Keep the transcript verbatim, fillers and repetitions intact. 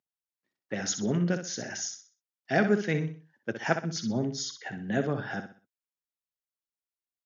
There's one that says, everything that happens once can never happen